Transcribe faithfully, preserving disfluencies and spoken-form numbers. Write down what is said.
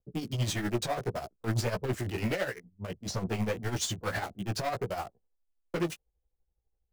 be easier to talk about. For example, if you're getting married, it might be something that you're super happy to talk about. But if